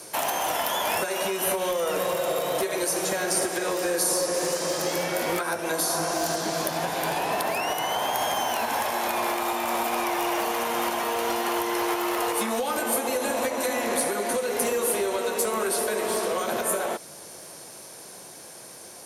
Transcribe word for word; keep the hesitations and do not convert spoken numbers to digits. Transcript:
Thank you for giving us a chance to build this madness. If you want it for the Olympic Games, we'll cut a deal for you when the tour is finished.